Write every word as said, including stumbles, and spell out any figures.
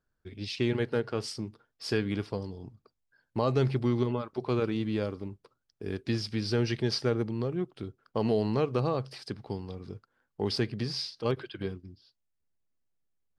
İlişkiye girmekten kastım sevgili falan olmak. Madem ki bu uygulamalar bu kadar iyi bir yardım. e, biz bizden önceki nesillerde bunlar yoktu. Ama onlar daha aktifti bu konularda. Oysa ki biz daha kötü bir yerdeyiz.